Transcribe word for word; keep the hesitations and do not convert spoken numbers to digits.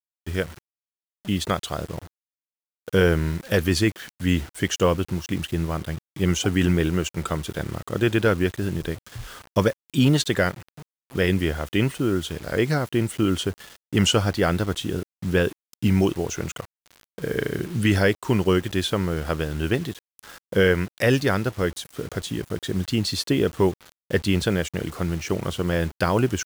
det her i snart tredive år. Øhm, at hvis ikke vi fik stoppet den muslimske indvandring, jamen så ville Mellemøsten komme til Danmark. Og det er det, der er virkeligheden i dag. Og hver eneste gang, hvad end vi har haft indflydelse eller ikke har haft indflydelse, jamen så har de andre partier været imod vores ønsker. Øh, vi har ikke kunnet rykke det, som øh, har været nødvendigt. Øh, alle de andre partier, for eksempel, de insisterer på, at de internationale konventioner, som er en daglig